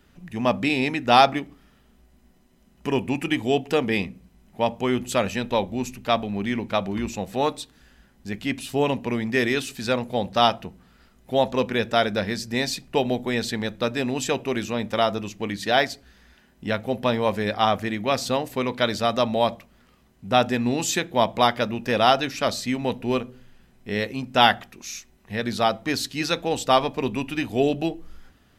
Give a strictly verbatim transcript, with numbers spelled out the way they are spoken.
de uma B M W, produto de roubo também, com apoio do Sargento Augusto, Cabo Murilo, Cabo Wilson Fontes. As equipes foram para o endereço, fizeram contato com a proprietária da residência, que tomou conhecimento da denúncia, autorizou a entrada dos policiais e acompanhou a averiguação. Foi localizada a moto da denúncia com a placa adulterada e o chassi e o motor é, intactos. Realizado pesquisa, constava produto de roubo